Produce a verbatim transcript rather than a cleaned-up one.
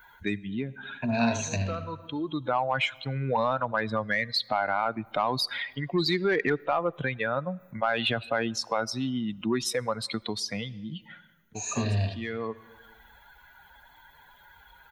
pandemia, ah, juntando tudo, dá um, acho que um ano mais ou menos parado e tal. Inclusive eu tava treinando, mas já faz quase duas semanas que eu tô sem ir, por causa é. que eu